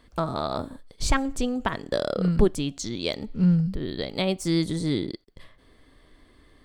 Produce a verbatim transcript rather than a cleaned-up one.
呃香精版的不羁之言，嗯，对对对，那一支就是